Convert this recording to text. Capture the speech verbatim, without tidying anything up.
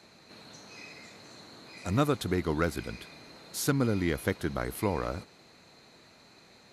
Another Tobago resident, similarly affected by flora,